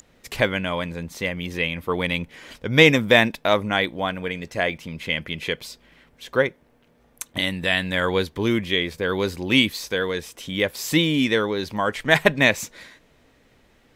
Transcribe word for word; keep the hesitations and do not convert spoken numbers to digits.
Kevin Owens and Sami Zayn for winning the main event of night one, winning the tag team championships, which is great. And then there was Blue Jays, there was Leafs, there was T F C, there was March Madness.